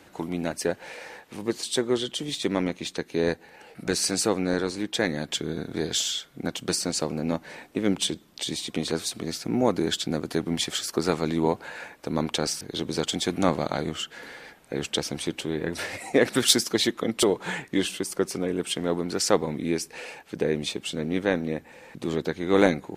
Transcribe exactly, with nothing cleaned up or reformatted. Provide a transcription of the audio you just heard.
kulminacja, wobec czego rzeczywiście mam jakieś takie bezsensowne rozliczenia, czy wiesz, znaczy bezsensowne, no nie wiem, czy trzydzieści pięć lat w sumie jestem młody jeszcze, nawet jakby mi się wszystko zawaliło, to mam czas, żeby zacząć od nowa, a już, a już czasem się czuję, jakby, jakby wszystko się kończyło, już wszystko co najlepsze miałbym za sobą i jest, wydaje mi się, przynajmniej we mnie, dużo takiego lęku.